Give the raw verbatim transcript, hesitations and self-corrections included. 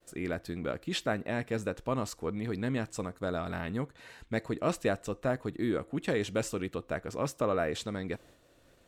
az életünkbe. A kislány elkezdett panaszkodni, hogy nem játszanak vele a lányok, meg hogy azt játszották, hogy ő a kutya, és beszorították az asztal alá, és nem engedték